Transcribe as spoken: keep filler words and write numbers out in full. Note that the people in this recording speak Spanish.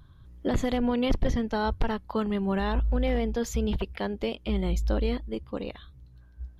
La ceremonia es presentada para conmemorar un evento significante en la historia de Corea.